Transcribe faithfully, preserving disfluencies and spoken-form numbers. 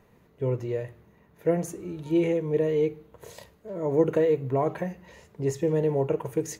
जोड़ दिया है। फ्रेंड्स ये है मेरा एक वुड का एक ब्लॉक है जिस पे मैंने मोटर को फिक्स